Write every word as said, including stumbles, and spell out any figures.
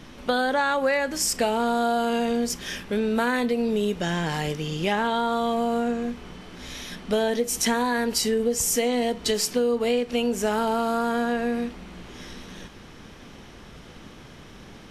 But I wear the scars, reminding me by the hour. But it's time to accept just the way things are.